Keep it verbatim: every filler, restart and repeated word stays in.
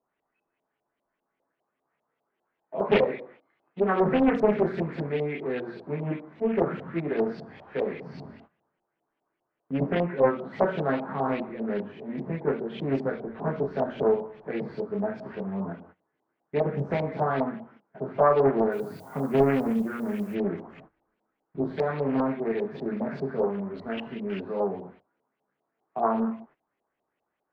Okay, you know, the thing that's interesting to me is when you think of Frida's face, you think of such an iconic image, and you think that she is like the quintessential face of the Mexican woman. Yet at the same time, her father was Hungarian German Jew, whose family migrated to Mexico when he was nineteen years old. Um,